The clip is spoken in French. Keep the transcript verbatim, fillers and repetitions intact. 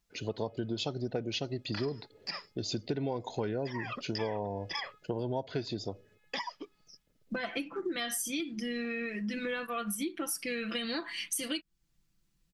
Tu vas te rappeler de chaque détail de chaque épisode. Et c'est tellement incroyable. Tu vas, tu vas vraiment apprécier ça. Bah écoute, merci de, de me l'avoir dit parce que vraiment, c'est vrai que